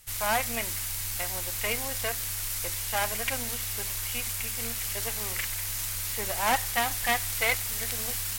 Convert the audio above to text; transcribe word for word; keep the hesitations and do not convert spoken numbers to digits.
five minutes, and when the flame was up, let's have a little mousse with the teeth kicking together whole. So the art stamp cat said to little mousse,